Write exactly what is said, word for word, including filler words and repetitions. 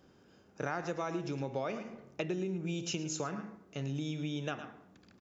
Rajabali Jumoboy, Adeline Wee Chin Suan and Lee Wee Nam.